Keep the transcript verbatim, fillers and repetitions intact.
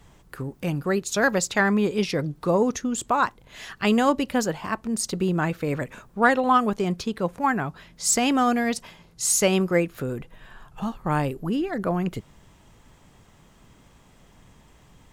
and great service, Terramia is your go-to spot. I know because it happens to be my favorite, right along with Antico Forno. Same owners, same great food. All right, we are going to